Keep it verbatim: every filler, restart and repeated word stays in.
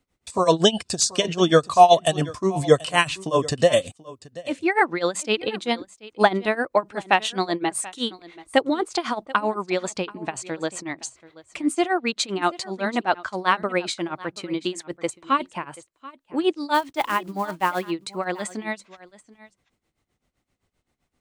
for a link to schedule your call and improve your cash flow today. If you're a real estate agent, lender, or professional in Mesquite that wants to help our real estate investor listeners, consider reaching out to learn about collaboration opportunities with this podcast. We'd love to add more value to our listeners.